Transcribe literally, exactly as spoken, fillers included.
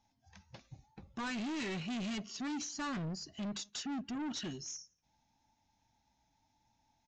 By her he had three sons and two daughters.